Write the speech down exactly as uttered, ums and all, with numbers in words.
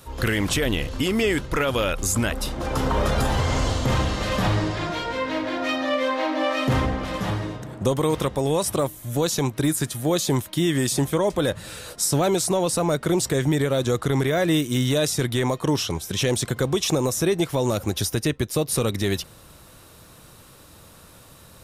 Крымчане имеют право знать. Доброе утро, полуостров. восемь тридцать восемь в Киеве и Симферополе. С вами снова самое крымское в мире радио Крым Реалии и я, Сергей Макрушин. Встречаемся, как обычно, на средних волнах на частоте пятьсот сорок девять.